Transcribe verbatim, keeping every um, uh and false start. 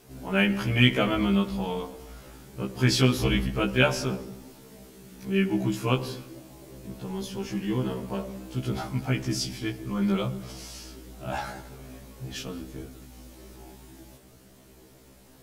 On a imprimé quand même notre, notre pression sur l'équipe adverse. Il y a eu beaucoup de fautes, notamment sur Julio. Pas, toutes n'ont pas été sifflées, loin de là. Ah, des choses que...